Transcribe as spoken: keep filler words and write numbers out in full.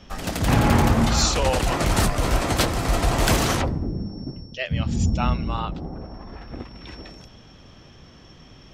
So funny. Get me off this damn map.